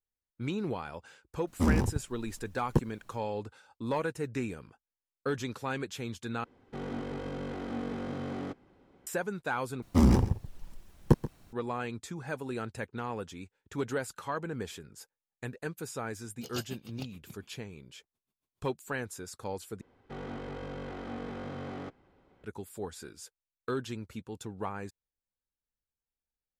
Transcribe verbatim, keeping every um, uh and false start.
Meanwhile, Pope Francis released a document called Laudate Deum, urging climate change denial. seven thousand relying too heavily on technology to address carbon emissions and emphasizes the urgent need for change. Pope Francis calls for the political forces, urging people to rise.